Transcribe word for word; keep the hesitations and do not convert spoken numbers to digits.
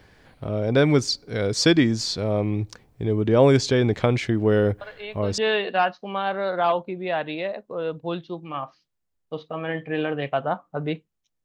Uh, and then with uh, cities, um, you know, we're the only state in the country where our राजकुमार राव की भी आ रही है भूल चूक माफ, तो उसका मैंने ट्रेलर देखा था अभी।